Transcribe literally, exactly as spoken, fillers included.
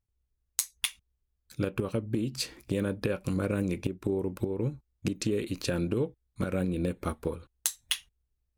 Latuke abic gin adek ma rangigi buruburu gitye i canduk ma rangine papul.